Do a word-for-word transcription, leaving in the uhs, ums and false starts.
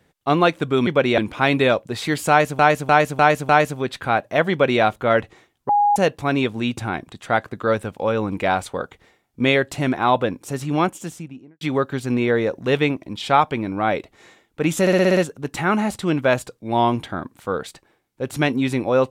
Unlike the boom everybody in Pinedale, the sheer size of size of size of size of size of which caught everybody off guard, had plenty of lead time to track the growth of oil and gas work. Mayor Tim Albin says he wants to see the energy workers in the area living and shopping in Wright. But he says the town has to invest long-term first. That's meant using oil